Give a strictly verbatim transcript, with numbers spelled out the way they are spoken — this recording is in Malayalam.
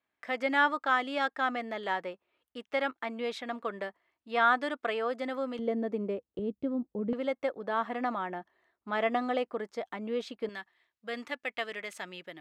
ഖജനാവു കാലിയാക്കാമെന്നല്ലാതെ ഇത്തരം അന്വേഷണം കൊണ്ട് യാതൊരു പ്രയോജനവുമില്ലെന്നതിന്റെ ഏറ്റവും ഒടുവിലത്തെ ഉദാഹരണമാണ് മരണങ്ങളെക്കുറിച്ച് അന്വേഷിക്കുന്ന ബന്ധപ്പെട്ടവരുടെ സമീപനം.